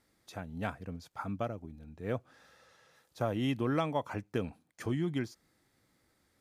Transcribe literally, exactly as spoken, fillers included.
않냐 이러면서 반발하고 있는데요. 자, 이 논란과 갈등, 교육 일